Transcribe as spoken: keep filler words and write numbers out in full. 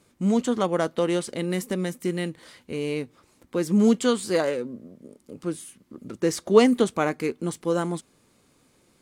Muchos laboratorios en este mes tienen eh, pues muchos eh, pues descuentos para que nos podamos